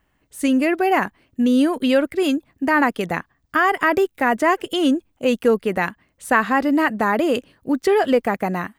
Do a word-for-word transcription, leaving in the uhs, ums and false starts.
ᱥᱤᱸᱜᱟᱹᱲ ᱵᱮᱲᱟ New York ᱨᱤᱧ ᱫᱟᱬᱟ ᱠᱮᱫᱟ ᱟᱨ ᱟᱹᱰᱤ ᱠᱟᱡᱟᱠ ᱤᱧ ᱟᱹᱭᱠᱟᱹᱣ ᱠᱮᱫᱟ ᱾ ᱥᱟᱦᱟᱨ ᱨᱮᱱᱟᱜ ᱫᱟᱲᱮ ᱩᱪᱟᱹᱲᱚᱜ ᱞᱮᱠᱟ ᱠᱟᱱᱟ ᱾